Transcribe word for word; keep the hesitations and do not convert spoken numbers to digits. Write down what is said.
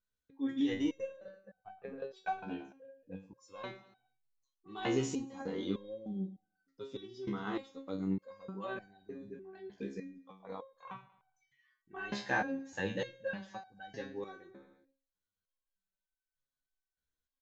E aí, da Volkswagen. Mas assim, cara, eu tô feliz demais, tô pagando o carro agora, né? Devo demorar uns dois anos pra pagar o carro. Mas, cara, sair da, da faculdade agora,